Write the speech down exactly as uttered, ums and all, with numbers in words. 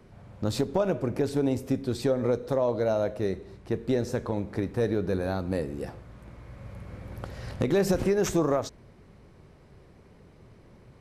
No se opone porque es una institución retrógrada que, que piensa con criterios de la Edad Media. La Iglesia tiene su razón.